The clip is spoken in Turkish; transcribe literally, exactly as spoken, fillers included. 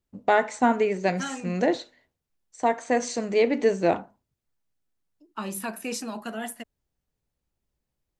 Belki sen de Ha, izlemişsindir. Succession diye bir dizi. ay Succession'ı o kadar